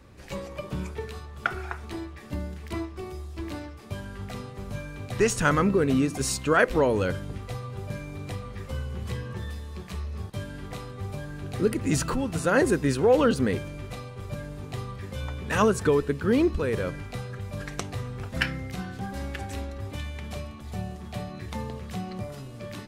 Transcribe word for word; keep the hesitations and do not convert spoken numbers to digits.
This time I'm going to use the stripe roller. Look at these cool designs that these rollers make. Now let's go with the green Play-Doh.